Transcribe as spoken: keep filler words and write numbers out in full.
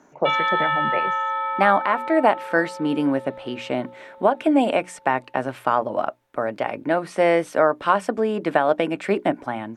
closer to their home base. Now, after that first meeting with a patient, what can they expect as a follow-up or a diagnosis or possibly developing a treatment plan?